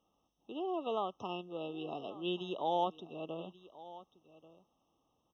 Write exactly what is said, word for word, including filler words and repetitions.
we don't have a lot of time where we are like really all together